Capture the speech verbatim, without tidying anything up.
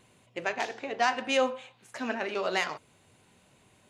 If I got to pay a doctor bill, it's coming out of your allowance.